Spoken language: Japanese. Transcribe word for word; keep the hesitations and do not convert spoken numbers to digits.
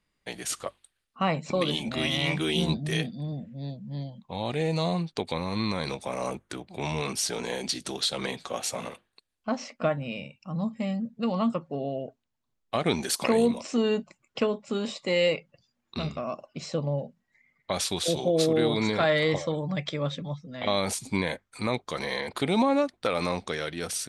ないですか。はい、そうですリングインね。グイうんうンって。んうんうんうん。あれなんとかなんないのかなって僕思うんですよね。自動車メーカーさん。確かに、あの辺、でもなんかこう、あるんですかね、共今。通、共通して、なんうん。か一緒のあ、そう方そう。それ法ををね、使えはい。そうな気はしますね。あ、ね。なんかね、車だったらなんかやりやす